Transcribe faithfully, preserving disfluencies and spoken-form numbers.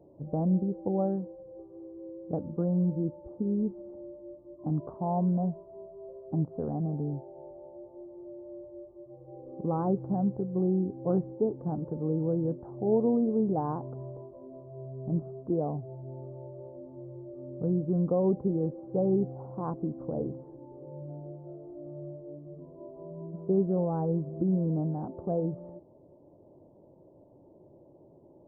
been before, that brings you peace and calmness and serenity. Lie comfortably or sit comfortably where you're totally relaxed and still, where you can go to your safe, happy place. Visualize being in that place.